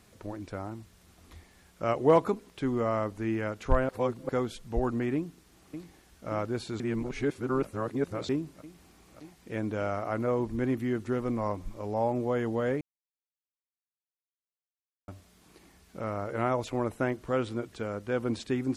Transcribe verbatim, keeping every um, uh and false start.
point in time. Uh, welcome to uh, the uh, Triumph Coast Board meeting. Uh, this is the and uh, I know many of you have driven a, a long way away. Uh, and I also want to thank President uh, Devin Stevens